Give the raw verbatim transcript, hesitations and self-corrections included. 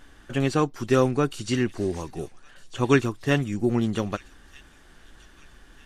과정에서 부대원과 기지를 보호하고 적을 격퇴한 유공을 인정받